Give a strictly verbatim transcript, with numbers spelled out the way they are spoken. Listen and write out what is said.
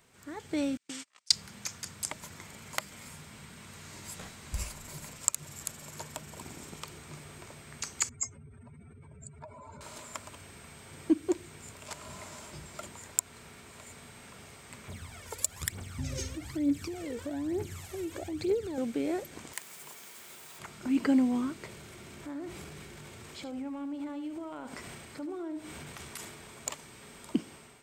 Hi, baby. What are you doing, huh? What are you gonna do, little bit? Are you gonna walk? Huh? Show your mommy how you walk. Come on.